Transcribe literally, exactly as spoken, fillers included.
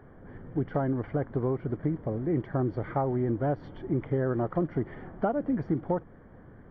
we try and reflect the vote of the people in terms of how we invest in care in our country. That, I think, is important.